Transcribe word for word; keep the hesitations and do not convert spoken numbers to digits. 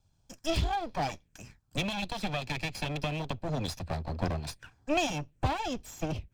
Ihan kaikki. Niin meillä on tosi vaikea keksiä mitään muuta puhumistakaan kuin koronasta. Niin, paitsi